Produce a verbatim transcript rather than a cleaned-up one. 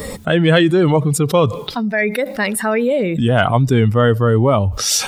Amy, how you doing? Welcome to the pod. I'm very good, thanks. How are you? Yeah, I'm doing very, very well.